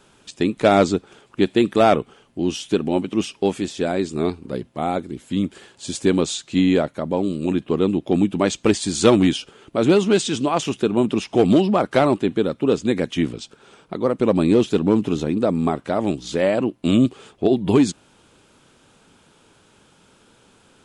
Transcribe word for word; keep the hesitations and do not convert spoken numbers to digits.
Tem em casa, porque tem, claro, os termômetros oficiais, né, da IPAGRE, enfim, sistemas que acabam monitorando com muito mais precisão isso. Mas mesmo esses nossos termômetros comuns marcaram temperaturas negativas. Agora pela manhã os termômetros ainda marcavam zero, um ou dois